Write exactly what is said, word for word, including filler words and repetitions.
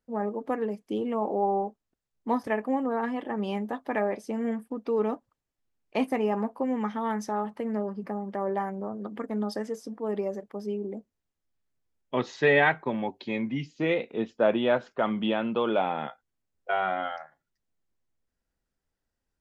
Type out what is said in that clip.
o algo por el estilo, o mostrar como nuevas herramientas para ver si en un futuro estaríamos como más avanzados tecnológicamente hablando, ¿no? Porque no sé si eso podría ser posible. O sea, como quien dice, estarías cambiando la, la,